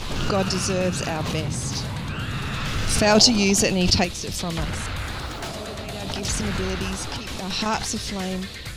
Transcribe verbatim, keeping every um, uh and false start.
God deserves our best. Fail to use it and he takes it from us. Cultivate our gifts and abilities, keep our hearts aflame,